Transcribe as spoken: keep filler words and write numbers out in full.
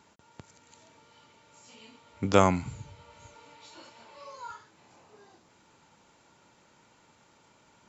дам